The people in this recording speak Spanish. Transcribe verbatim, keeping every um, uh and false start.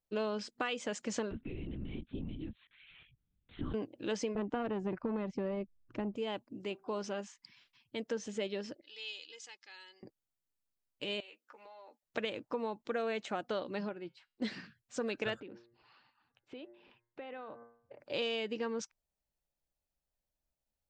Los paisas, que son los que viven en Medellín, ellos son los inventadores del comercio de cantidad de cosas. Entonces ellos le, le sacan eh, como, pre- como provecho a todo, mejor dicho. Son muy creativos, ¿sí? Pero eh, digamos